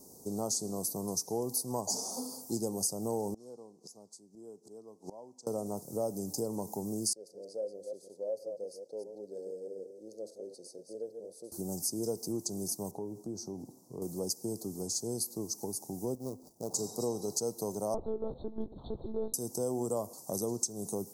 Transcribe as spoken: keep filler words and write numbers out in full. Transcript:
Našli jednostavno školcima, idemo sa novom mjerom, znači bio je prijedlog vaučera na radnim tijelima komisije. Smo zajedno su suglasili da se to bude iznos koji će se direktno sufinancirati učenicima koji upišu dvadeset petu dvadeset šestu školsku godinu. Znači od prvog do četvrtog razreda će biti četrdeset eura, a za učenike od